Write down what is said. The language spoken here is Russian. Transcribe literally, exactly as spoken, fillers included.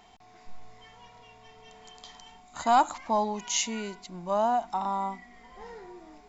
как получить б а